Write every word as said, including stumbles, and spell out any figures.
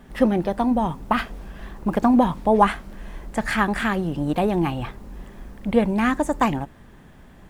คือมันก็ต้องบอกปะมันก็ต้องบอกปะวะจะค้างคาอยู่อย่างนี้ได้ยังไงอะเดือนหน้าก็จะแต่งแล้ว